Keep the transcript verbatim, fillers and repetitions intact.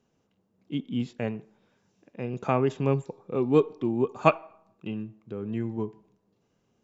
it is an encouragement for her work to work hard in the new world